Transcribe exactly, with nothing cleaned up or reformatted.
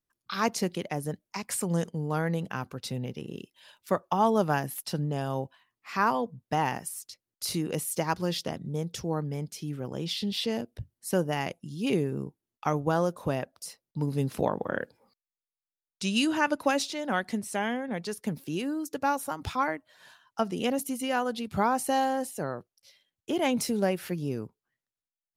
I took it as an excellent learning opportunity for all of us to know how best to establish that mentor-mentee relationship so that you are well equipped moving forward. Do you have a question or concern or just confused about some part of the anesthesiology process? Or it ain't too late for you.